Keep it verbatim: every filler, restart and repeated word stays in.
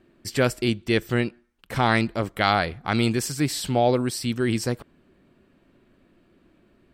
is just a different kind of guy. I mean, this is a smaller receiver. He's like